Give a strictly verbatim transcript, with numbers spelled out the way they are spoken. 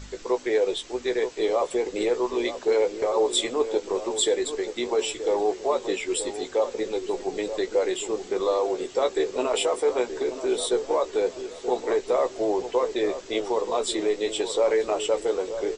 Pe propria răspundere, E A fermierului că a obținut producția respectivă și că o poate justifica prin documente care sunt la unitate, în așa fel încât să poată completa cu toate informațiile necesare, în așa fel încât